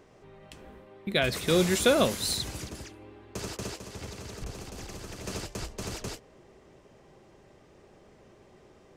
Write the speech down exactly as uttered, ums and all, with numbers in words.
You guys killed yourselves.